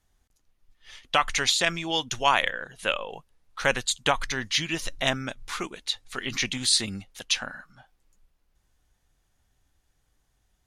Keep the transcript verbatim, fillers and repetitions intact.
Doctor Samuel Dwyer, though, credits Doctor Judith M. Pruitt for introducing the term.